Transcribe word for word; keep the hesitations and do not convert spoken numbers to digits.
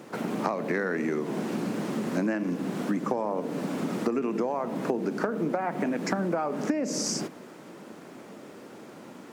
How dare you? And then recall the little dog pulled the curtain back and it turned out this.